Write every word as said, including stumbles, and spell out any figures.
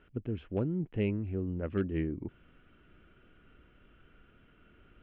But there's one thing he'll never do.